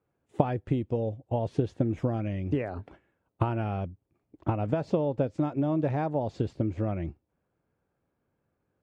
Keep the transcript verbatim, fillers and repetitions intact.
five people, all systems running. Yeah. On a on a vessel that's not known to have all systems running.